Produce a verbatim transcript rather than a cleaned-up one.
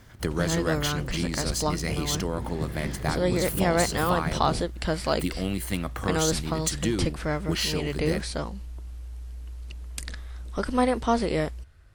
The resurrection of Jesus is a historical event that so was falsifiable. Yeah, right now I pause it because like the only thing a person I know this needed to do take forever was for me to do. So how come I didn't pause it yet?